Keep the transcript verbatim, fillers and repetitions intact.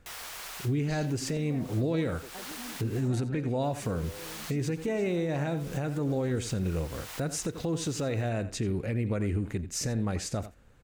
We had the same lawyer. It was a big law firm. And he's like, yeah, yeah, yeah, have, have the lawyer send it over. That's the closest I had to anybody who could send my stuff.